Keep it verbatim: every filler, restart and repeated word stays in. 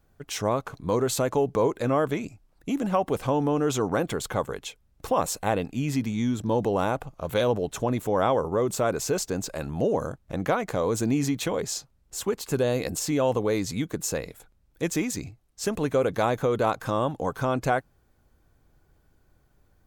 truck, motorcycle, boat, and R V. Even help with homeowners or renters coverage. Plus, add an easy-to-use mobile app, available twenty-four hour roadside assistance, and more, and Geico is an easy choice. Switch today and see all the ways you could save. It's easy. Simply go to geico dot com or contact